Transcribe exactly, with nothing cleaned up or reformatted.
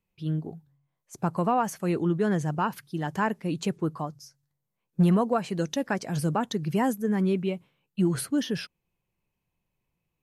Pingu. Spakowała swoje ulubione zabawki, latarkę i ciepły koc. Nie mogła się doczekać, aż zobaczy gwiazdy na niebie i usłyszy